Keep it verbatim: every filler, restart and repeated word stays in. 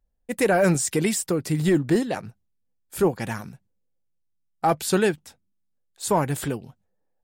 är era önskelistor till julbilen? Frågade han. Absolut, svarade Flo.